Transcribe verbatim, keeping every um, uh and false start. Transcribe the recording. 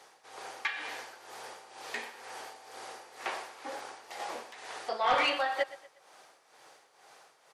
The longer you let this